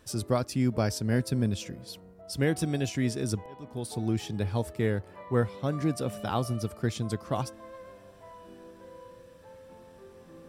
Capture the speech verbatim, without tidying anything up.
This is brought to you by Samaritan Ministries. Samaritan Ministries is a biblical solution to healthcare where hundreds of thousands of Christians across